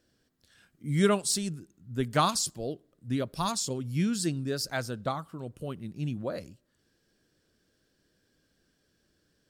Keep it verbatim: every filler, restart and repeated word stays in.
You don't see the gospel, the apostle, using this as a doctrinal point in any way.